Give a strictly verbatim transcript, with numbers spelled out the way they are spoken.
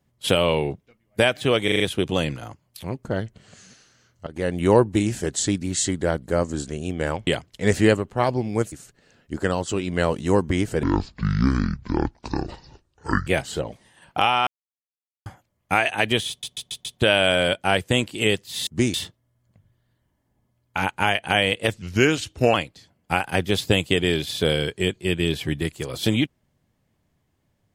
So that's who I guess we blame now. Okay. Again, your beef at c d c dot gov is the email. Yeah. And if you have a problem with beef, you can also email your beef at f d a dot gov. I guess so. Uh, I, I just, uh, I think it's beef. I, I, I, at this point, I, I just think it is, uh, it, it is ridiculous. And you